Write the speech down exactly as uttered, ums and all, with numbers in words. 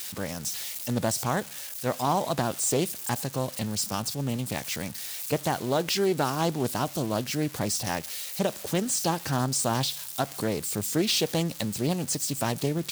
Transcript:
brands. And the best part? They're all about safe, ethical, and responsible manufacturing. Get that luxury vibe without the luxury price tag. Hit up quince.com slash upgrade for free shipping and three sixty-five day return.